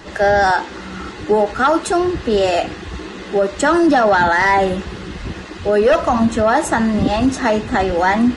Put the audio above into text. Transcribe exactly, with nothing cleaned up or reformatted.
个我高中毕业，我中Jawa Lai，我有工作三年在台湾。